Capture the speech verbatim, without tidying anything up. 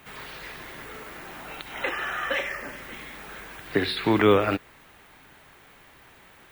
There's food and